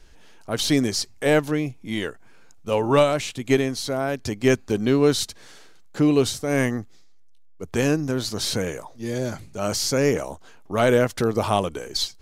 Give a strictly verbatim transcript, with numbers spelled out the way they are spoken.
I've seen this every year. They'll rush to get inside to get the newest, coolest thing, but then there's the sale. Yeah. The sale right after the holidays.